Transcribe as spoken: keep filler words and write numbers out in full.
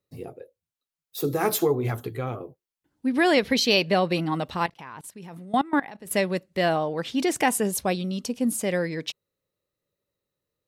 of it. So that's where we have to go. We really appreciate Bill being on the podcast. We have one more episode with Bill where he discusses why you need to consider your